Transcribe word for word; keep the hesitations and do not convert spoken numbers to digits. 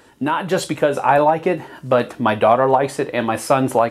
Not just because I like it, but my daughter likes it and my sons like